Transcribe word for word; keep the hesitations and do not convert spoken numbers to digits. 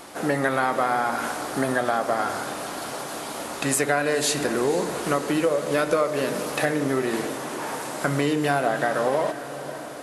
Mengalaba, Mengalaba. Disagale Shidalo, no Piro, Yado Bien, Tani Muri, a me Miaragaro.